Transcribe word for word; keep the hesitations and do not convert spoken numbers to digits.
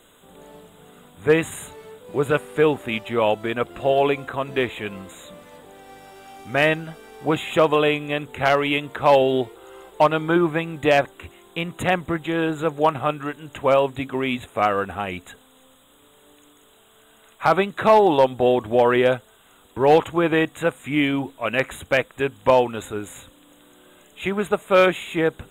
This was a filthy job in appalling conditions. Men were shoveling and carrying coal on a moving deck in temperatures of one hundred twelve degrees Fahrenheit. Having coal on board Warrior brought with it a few unexpected bonuses. She was the first ship